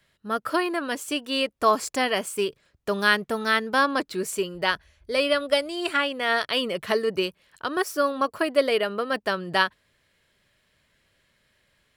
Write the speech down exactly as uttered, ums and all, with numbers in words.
ꯃꯈꯣꯏꯅ ꯃꯁꯤꯒꯤ ꯇꯣꯁꯇꯔ ꯑꯁꯤ ꯇꯣꯉꯥꯟ ꯇꯣꯉꯥꯟꯕ ꯃꯆꯨꯁꯤꯡꯗ ꯂꯩꯔꯝꯒꯅꯤ ꯍꯥꯏꯅ ꯑꯩꯅ ꯈꯜꯂꯨꯗꯦ ꯑꯃꯁꯨꯡ ꯃꯈꯣꯏꯗ ꯂꯩꯔꯝꯕ ꯃꯇꯝꯗ